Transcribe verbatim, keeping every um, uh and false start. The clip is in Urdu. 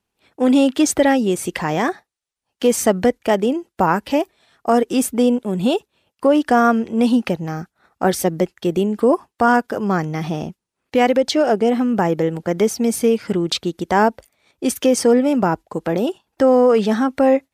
انہیں کس طرح یہ سکھایا کہ سبت کا دن پاک ہے اور اس دن انہیں کوئی کام نہیں کرنا اور سبت کے دن کو پاک ماننا ہے۔ پیارے بچوں، اگر ہم بائبل مقدس میں سے خروج کی کتاب اس کے سولہویں باب کو پڑھیں تو یہاں پر